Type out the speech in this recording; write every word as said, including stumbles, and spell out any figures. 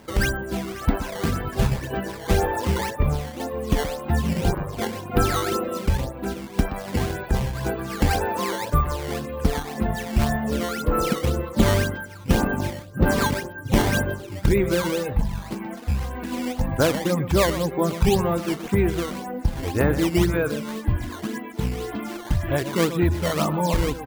Scrivere perché un giorno qualcuno ha deciso che devi vivere, e così per amore